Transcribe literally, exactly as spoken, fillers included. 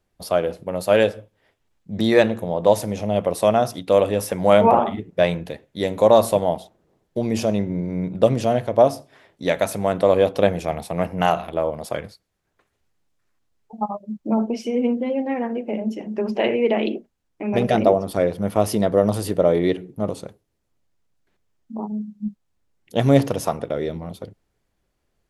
Buenos Aires. Buenos Aires viven como doce millones de personas y todos los días se mueven por Wow. ahí veinte. Y en Córdoba somos un millón y dos millones capaz, y acá se mueven todos los días tres millones. O sea, no es nada al lado de Buenos Aires. No, pues sí, siempre hay una gran diferencia. ¿Te gusta vivir ahí, en Me Buenos encanta Aires? Buenos Aires, me fascina, pero no sé si para vivir, no lo sé. Wow. Es muy estresante la vida en Buenos Aires.